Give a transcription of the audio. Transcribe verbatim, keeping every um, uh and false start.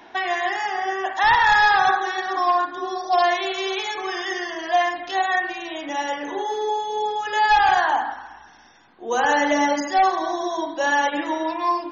ولسوف يعطيك